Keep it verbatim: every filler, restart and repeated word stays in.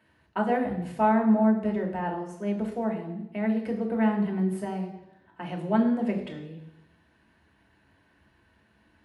Other and far more bitter battles lay before him ere he could look around him and say, "I have won the victory."